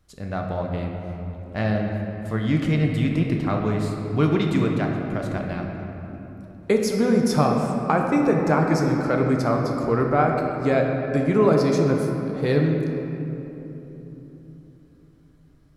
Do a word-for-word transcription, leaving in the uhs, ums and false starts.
in that ball game. And for you, Caden, do you think the Cowboys, what, what do you do with Dak Prescott now? It's really tough. I think that Dak is an incredibly talented quarterback, yet the utilization of him